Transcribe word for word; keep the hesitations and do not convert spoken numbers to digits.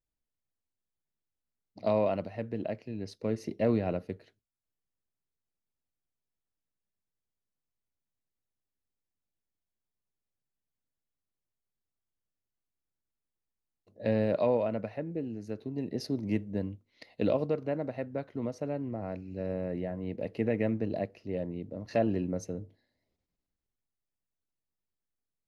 اه انا بحب الاكل السبايسي قوي على فكرة. اه آه، انا بحب الزيتون الاسود جدا. الاخضر ده انا بحب اكله مثلا مع ال يعني يبقى كده جنب الاكل، يعني يبقى مخلل مثلا.